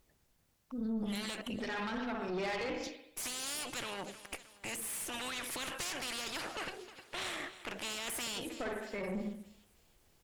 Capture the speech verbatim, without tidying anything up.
Mm, dramas familiares. Sí, pero es muy fuerte, diría yo, porque así, Porque